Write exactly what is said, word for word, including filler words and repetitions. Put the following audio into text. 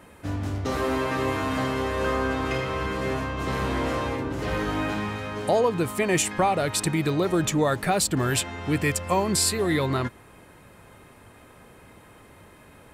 All of the finished products to be delivered to our customers with its own serial number.